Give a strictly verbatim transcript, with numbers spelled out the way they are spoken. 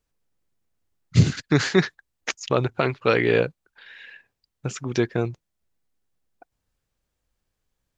Das war eine Fangfrage, ja. Hast du gut erkannt.